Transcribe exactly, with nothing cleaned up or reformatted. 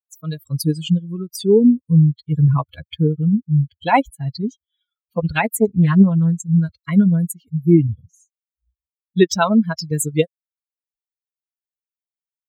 von der Französischen Revolution und ihren Hauptakteuren und gleichzeitig vom dreizehnten Januar neunzehnhunderteinundneunzig in Vilnius. Litauen hatte der Sowjet